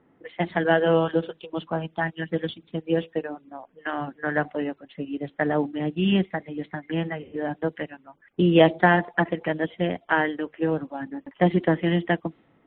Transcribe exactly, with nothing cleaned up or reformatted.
Se han salvado los últimos cuarenta años de los incendios, pero no no no lo han podido conseguir. Está la U M E allí, están ellos también ayudando, pero no. Y ya está acercándose al núcleo urbano. La situación está complicada.